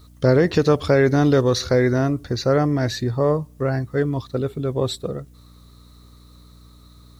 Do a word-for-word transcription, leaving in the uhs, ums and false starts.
برای کتاب خریدن، لباس خریدن، پسرم مسیحا رنگهای مختلف لباس دارد.